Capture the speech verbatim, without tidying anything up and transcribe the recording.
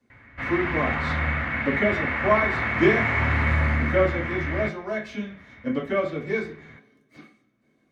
through Christ. Because of Christ's death, because of his resurrection, and because of his